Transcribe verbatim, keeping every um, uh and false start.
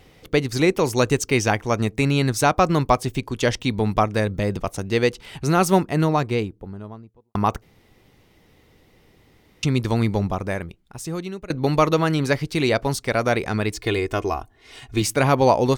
Päť vzlietol z leteckej základne Tinian v západnom Pacifiku ťažký bombardér bé dvadsaťdeväť s názvom Enola Gay, pomenovaný podľa matky dvomi bombardérmi. Asi hodinu pred bombardovaním zachytili japonské radary americké lietadlá. Výstraha bola